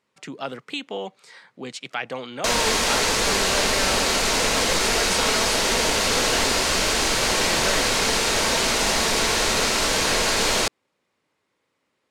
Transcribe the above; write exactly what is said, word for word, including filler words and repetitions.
to other people, which if I don't know,